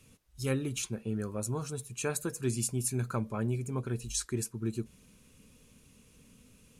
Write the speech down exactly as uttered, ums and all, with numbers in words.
Я лично имел возможность участвовать в разъяснительных кампаниях Демократической Республики Конго.